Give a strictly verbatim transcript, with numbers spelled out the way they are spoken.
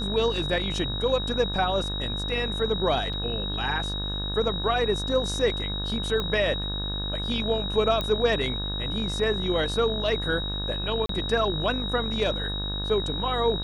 will is that you should go up to the palace and stand for the bride, old lass, for the bride is still sick and keeps her bed. But he won't put off the wedding, and he says you are so like her that no one could tell one from the other. So tomorrow